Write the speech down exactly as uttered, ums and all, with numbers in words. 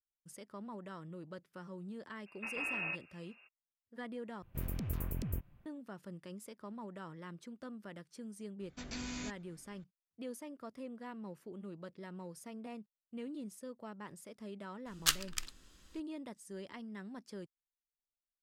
sẽ có màu đỏ nổi bật và hầu như ai cũng dễ dàng nhận thấy. Gà điêu đỏ. Lưng và phần cánh sẽ có màu đỏ làm trung tâm và đặc trưng riêng biệt. Gà điểu xanh. Điểu xanh có thêm gam màu phụ nổi bật là màu xanh đen, nếu nhìn sơ qua bạn sẽ thấy đó là màu đen. Tuy nhiên đặt dưới ánh nắng mặt trời,